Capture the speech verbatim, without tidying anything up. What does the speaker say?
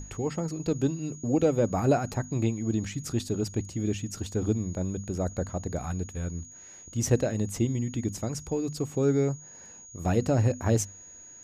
Torchance unterbinden oder verbale Attacken gegenüber dem Schiedsrichter respektive der Schiedsrichterin dann mit besagter Karte geahndet werden. Dies hätte eine zehnminütige Zwangspause zur Folge. Weiter he- heißt